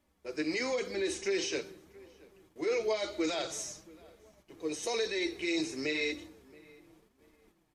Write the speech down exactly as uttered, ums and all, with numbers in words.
that the new administration will work with us to consolidate gains made